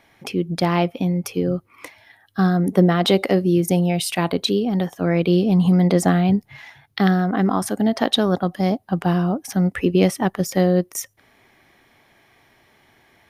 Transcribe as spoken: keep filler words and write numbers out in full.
to dive into um, the magic of using your strategy and authority in human design. Um, I'm also going to touch a little bit about some previous episodes